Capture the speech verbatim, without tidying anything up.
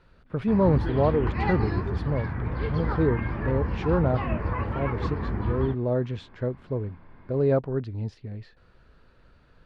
For a few moments the water was turbid with the smoke, but when it cleared, there, sure enough, were five or six of the very largest trout floating, belly upwards against the ice.